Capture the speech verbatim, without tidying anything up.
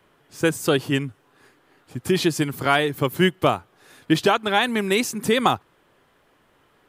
Setzt euch hin. Die Tische sind frei verfügbar. Wir starten rein mit dem nächsten Thema.